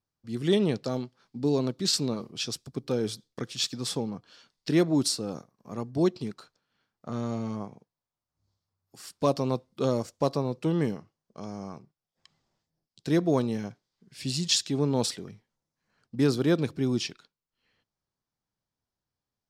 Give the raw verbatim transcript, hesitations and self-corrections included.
объявление, там было написано, сейчас попытаюсь практически дословно, требуется работник э, в, патонат, э, в патанатомию, э, требования физически выносливый, без вредных привычек.